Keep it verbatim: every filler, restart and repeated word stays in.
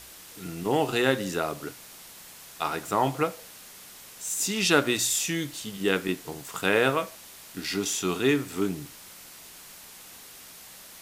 non réalisable. Par exemple, si j'avais su qu'il y avait ton frère, je serais venu.